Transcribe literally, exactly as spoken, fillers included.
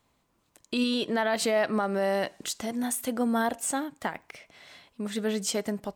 I na razie mamy czternastego marca, tak. I możliwe, że dzisiaj ten